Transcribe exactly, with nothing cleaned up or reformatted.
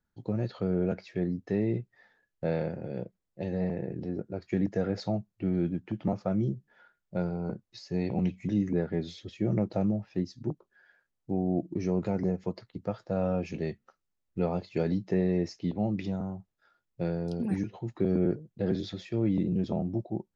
Pour connaître euh, l'actualité, euh, elle est- les- l'actualité récente de, de toute ma famille, euh, c'est, on utilise les réseaux sociaux, notamment Facebook, où je regarde les photos qu'ils partagent, les, leur actualité, ce qu'ils vont bien. Euh, et Ouais. je trouve que les réseaux sociaux, ils nous ont beaucoup